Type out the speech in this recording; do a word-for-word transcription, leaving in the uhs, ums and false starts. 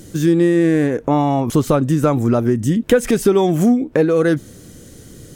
Unis en soixante-dix ans, vous l'avez dit. Qu'est-ce que selon vous, elle aurait